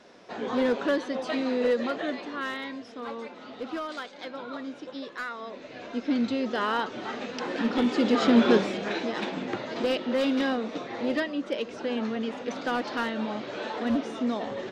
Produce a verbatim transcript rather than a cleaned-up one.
you know, closer to Maghrib time, so if you're like ever wanting to eat out, you can do that and come to Jushan, because yeah, they, they know. You don't need to explain when it's iftar time or when it's not.